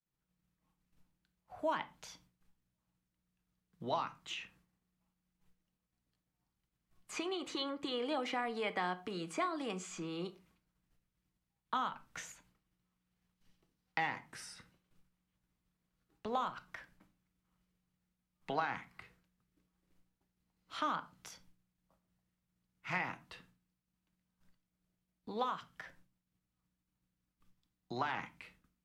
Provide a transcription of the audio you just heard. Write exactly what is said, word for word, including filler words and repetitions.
What? Watch. 请你听第六十二页的比较练习。Ox. X. Block. Black. Hot. Hat. Lock. Lack.